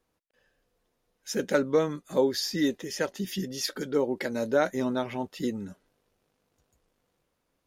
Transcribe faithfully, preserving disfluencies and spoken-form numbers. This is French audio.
Cet album a aussi été certifié disque d'or au Canada et en Argentine.